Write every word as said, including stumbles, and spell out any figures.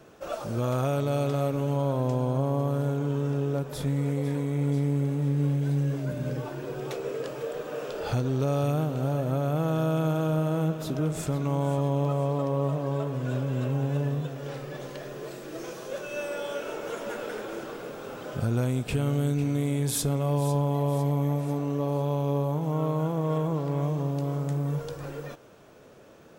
وعلى الأرواح التي حلت بفناء عليك مني سلام الله